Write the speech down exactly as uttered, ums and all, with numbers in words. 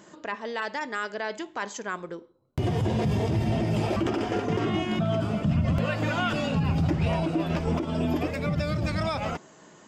ప్రహ్లాద, నాగరాజు, పరశురాముడు.